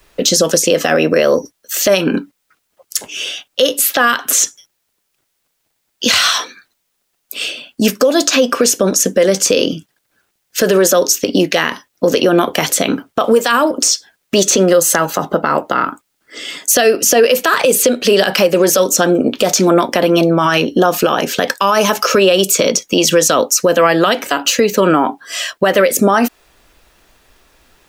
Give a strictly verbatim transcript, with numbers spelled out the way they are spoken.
which is obviously a very real thing. It's that yeah, you've got to take responsibility for the results that you get or that you're not getting, but without beating yourself up about that. So, so if that is simply like, okay, the results I'm getting or not getting in my love life, like I have created these results, whether I like that truth or not, whether it's my